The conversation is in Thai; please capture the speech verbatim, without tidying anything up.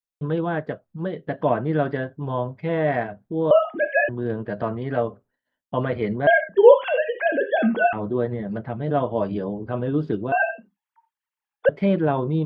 ไม่ว่าจะ ไม่ แต่ก่อนนี่เราจะมองแค่ พวก เมือง แต่ตอนนี้เราพอมาเห็น ว่า เราด้วยเนี่ย มันทำให้เราห่อเหี่ยว ทำให้รู้สึกว่า ประเทศเรานี่